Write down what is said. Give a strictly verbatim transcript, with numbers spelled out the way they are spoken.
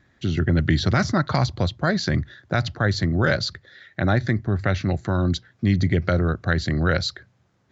are going to be. So that's not cost plus pricing. That's pricing risk. And I think professional firms need to get better at pricing risk.